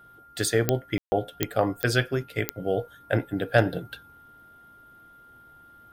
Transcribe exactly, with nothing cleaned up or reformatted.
disabled people to become physically capable and independent.